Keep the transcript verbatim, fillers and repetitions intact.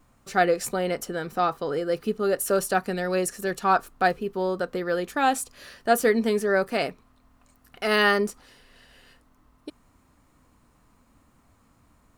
try to explain it to them thoughtfully. Like, people get so stuck in their ways because they're taught by people that they really trust that certain things are okay. And